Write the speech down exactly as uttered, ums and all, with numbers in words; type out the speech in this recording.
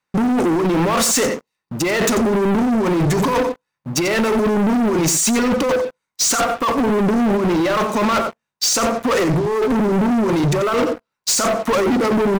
ndu woni morse, jeetaɓuru ndu woni juko, jeenaɓuru ndu woni silto, sappaɓuru ndu woni yarkoma, sappo e go'oɓuru ndu woni jolal, sappo e ɗiɗaɓuru